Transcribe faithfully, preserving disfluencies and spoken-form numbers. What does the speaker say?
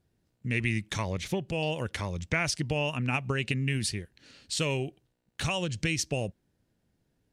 maybe college football or college basketball. I'm not breaking news here. So college baseball